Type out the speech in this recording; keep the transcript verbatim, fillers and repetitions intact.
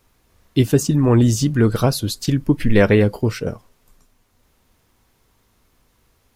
Est facilement lisible grâce au style populaire et accrocheur.